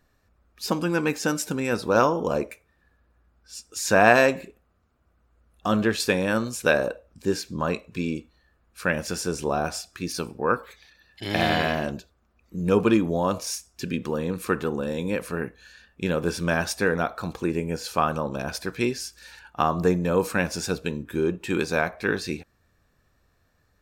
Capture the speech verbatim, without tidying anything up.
something that makes sense to me as well. Like, SAG understands that this might be Francis's last piece of work, mm. and nobody wants to be blamed for delaying it, for, you know, this master not completing his final masterpiece. Um, they know Francis has been good to his actors. He